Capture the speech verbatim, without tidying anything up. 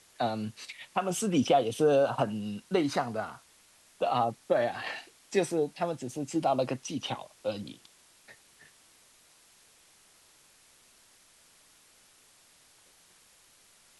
嗯，他们私底下也是很内向的啊，对啊，对啊，就是他们只是知道那个技巧而已。